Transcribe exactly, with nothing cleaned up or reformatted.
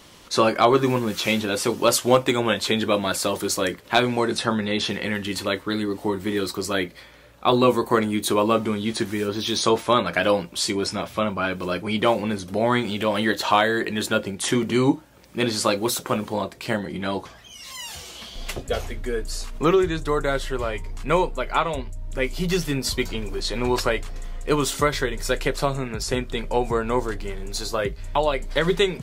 So like I really wanted to change it. That's, that's one thing I want to change about myself, is like having more determination, energy to like really record videos, because like I love recording YouTube. I love doing YouTube videos. It's just so fun. Like I don't see what's not fun about it. But like when you don't, when it's boring, and you don't, and you're tired, and there's nothing to do, then it's just like, what's the point of pulling out the camera, you know? Got the goods. Literally, this DoorDasher, like, no, like I don't, like he just didn't speak English, and it was like, it was frustrating because I kept telling him the same thing over and over again. And it's just like, I like everything,